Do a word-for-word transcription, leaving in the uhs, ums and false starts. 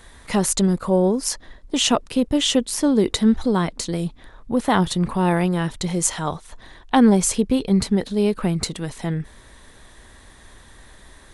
Customer calls, the shopkeeper should salute him politely, without inquiring after his health, unless he be intimately acquainted with him.